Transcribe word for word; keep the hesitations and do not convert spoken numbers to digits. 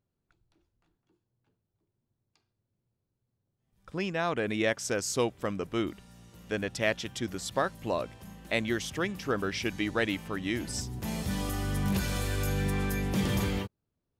Clean out any excess soap from the boot, then attach it to the spark plug, and your string trimmer should be ready for use.